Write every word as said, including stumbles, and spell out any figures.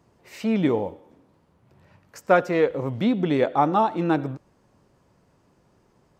Филио. Кстати, в Библии она иногда